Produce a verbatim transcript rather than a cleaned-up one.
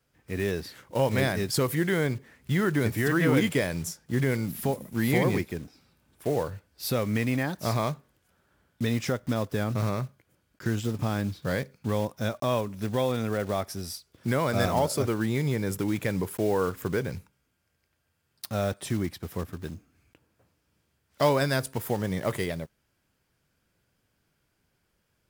It is. Oh man! It, so if you're doing, you were doing three doing weekends. You're doing four, reunion. four weekends. Four. So mini Nats. Uh huh. Mini Truck Meltdown. Uh huh. Cruise to the Pines. Right. Roll. Uh, oh, the Rolling in the Red Rocks is. No, and then um, also the reunion is the weekend before Forbidden. Uh, two weeks before Forbidden. Oh, and that's before mini. Okay, yeah, never.